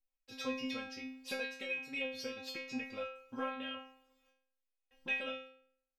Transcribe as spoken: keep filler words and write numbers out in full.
to twenty twenty. So let's get into the episode and speak to Nicola right now. Nicola,